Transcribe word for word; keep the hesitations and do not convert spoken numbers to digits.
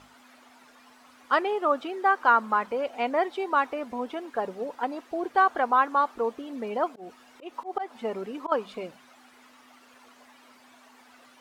અને રોજિંદા કામ માટે એનર્જી માટે ભોજન કરવું અને પૂરતા પ્રમાણમાં પ્રોટીન મેળવવું એ ખૂબ જ જરૂરી હોય છે.